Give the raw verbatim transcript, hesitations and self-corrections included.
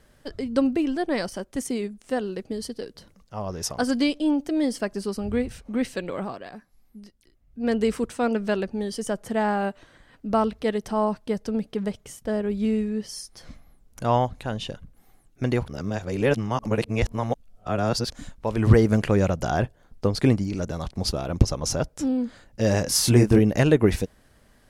De bilderna jag har sett, det ser ju väldigt mysigt ut. Ja, det är sant. Alltså det är inte mys faktiskt så som Grif- Gryffindor har det. Men det är fortfarande väldigt mysigt. Så här, träbalkar i taket och mycket växter och ljust. Ja, kanske. Men det är också med vad vill Ravenclaw göra där? De skulle inte gilla den atmosfären på samma sätt. Mm. Eh, Slytherin eller Gryffindor